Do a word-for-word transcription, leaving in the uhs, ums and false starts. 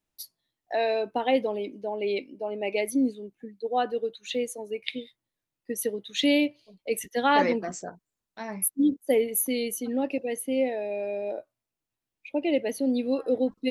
Euh, pareil, dans les, dans, les, dans les magazines, ils n'ont plus le droit de retoucher sans écrire que c'est retouché, et cetera. Donc, pas ça. Ah ouais. C'est, c'est, c'est une loi qui est passée, euh, je crois qu'elle est passée au niveau européen